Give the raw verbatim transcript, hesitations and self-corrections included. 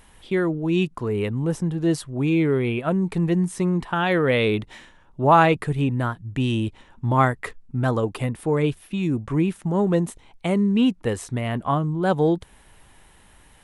here weekly and listen to this weary, unconvincing tirade. Why could he not be Mark Mellowkent for a few brief moments and meet this man on level